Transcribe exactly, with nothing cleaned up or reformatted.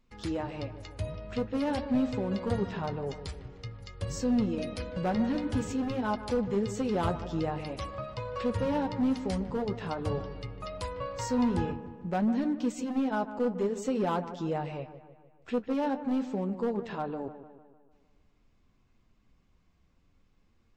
किया है। कृपया अपने फोन को उठा लो। सुनिए, बंधन किसी ने आपको दिल से याद किया है। कृपया अपने फोन को उठा लो। सुनिए, बंधन किसी ने आपको दिल से याद किया है। कृपया अपने फोन को उठा लो।